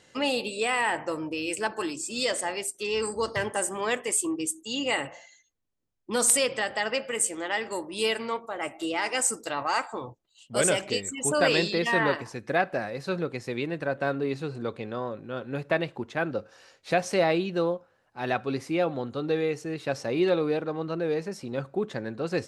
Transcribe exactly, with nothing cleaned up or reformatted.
Me iría donde es la policía, ¿sabes qué? Hubo tantas muertes, investiga. No sé, tratar de presionar al gobierno para que haga su trabajo. O Bueno, es sea, ¿qué es que eso de justamente ir eso es lo que a... se trata, eso es lo que se viene tratando y eso es lo que no, no, no están escuchando. Ya se ha ido a la policía un montón de veces, ya se ha ido al gobierno un montón de veces y no escuchan. Entonces,